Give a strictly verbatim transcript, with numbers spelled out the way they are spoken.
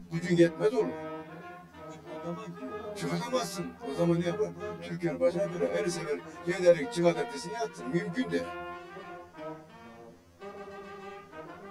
Gücün yetmez olur. Çıkaramazsın. O zaman ne yapar? Türkiye'nin başına bir her sefer giderek çıkart etsin yatsın. Mümkün değil.